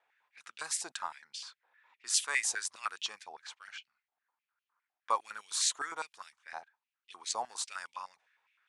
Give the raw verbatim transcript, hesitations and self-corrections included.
At the best of times, his face has not a gentle expression. But when it was screwed up like that, it was almost diabolical.